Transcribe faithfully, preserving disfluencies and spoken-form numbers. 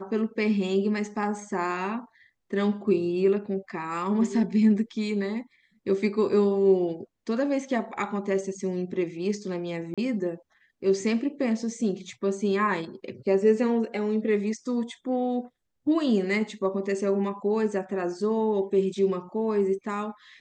pelo perrengue, mas passar tranquila, com calma, sabendo que, né? Eu fico, eu toda vez que a- acontece assim um imprevisto na minha vida, eu sempre penso assim, que tipo assim, ai, é porque às vezes é um, é um imprevisto tipo ruim, né? Tipo, aconteceu alguma coisa, atrasou, perdi uma coisa e tal.